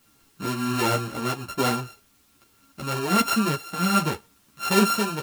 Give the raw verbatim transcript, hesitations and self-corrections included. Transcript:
maybe um, eleven, twelve, and then watching your father facing the